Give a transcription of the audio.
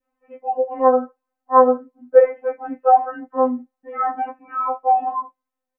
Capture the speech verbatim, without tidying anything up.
People are, are basically suffering from fear of missing out on